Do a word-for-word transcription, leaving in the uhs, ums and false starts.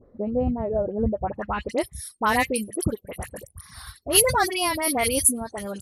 வெங்கையா நாயுடு அவர்கள் இந்த படத்தை பார்த்துட்டு பாராட்டின்றது குறிப்பிடத்தக்கது. இந்த மாதிரியான நிறைய சினிமா தகவல்